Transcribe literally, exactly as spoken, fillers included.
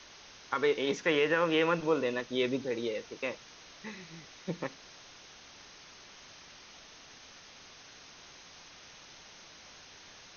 अबे इसका ये जवाब ये मत बोल देना कि ये भी घड़ी है, ठीक है।